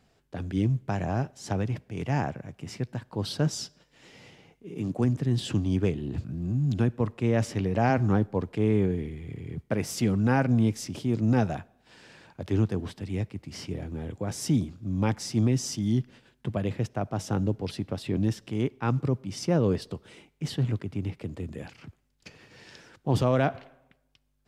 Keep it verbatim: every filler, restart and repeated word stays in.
también para saber esperar a que ciertas cosas encuentren su nivel. No hay por qué acelerar, no hay por qué presionar ni exigir nada. A ti no te gustaría que te hicieran algo así, máxime si tu pareja está pasando por situaciones que han propiciado esto. Eso es lo que tienes que entender. Vamos ahora